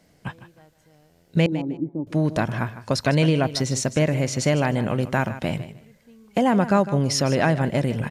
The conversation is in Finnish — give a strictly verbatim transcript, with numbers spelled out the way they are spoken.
Meillä oli iso puutarha, koska nelilapsisessa perheessä sellainen oli tarpeen. Elämä kaupungissa oli aivan erilainen.